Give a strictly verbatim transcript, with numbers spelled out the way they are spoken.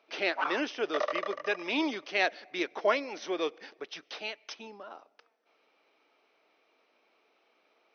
can't minister to those people. It doesn't mean you can't be acquaintance with those, but you can't team up.